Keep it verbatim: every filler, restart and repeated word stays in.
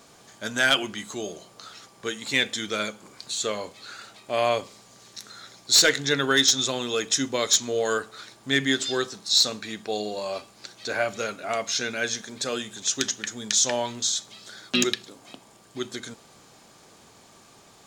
And that would be cool. But you can't do that. So, uh, the second generation is only like two bucks more. Maybe it's worth it to some people uh, to have that option. As you can tell, you can switch between songs with with the